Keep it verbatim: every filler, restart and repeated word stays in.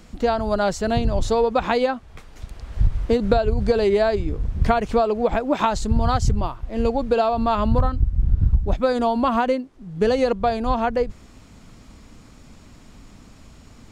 intii aan wanaagsanayn oo soo baxaya in baa lagu galayaa kaarkii baa lagu waxaas munaasib ma in lagu bilaabo maaha muran waxba inoo ma harin bila yar baa inoo hadhay